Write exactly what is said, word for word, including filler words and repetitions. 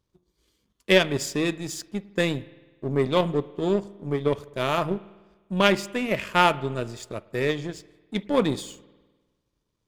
É a Mercedes que tem o melhor motor, o melhor carro, mas tem errado nas estratégias e, por isso,